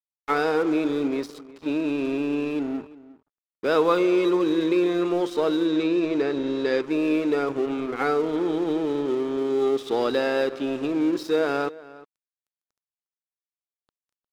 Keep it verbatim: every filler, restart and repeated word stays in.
طعام المسكين فويل للمصلين الذين هم عن صلاتهم ساهون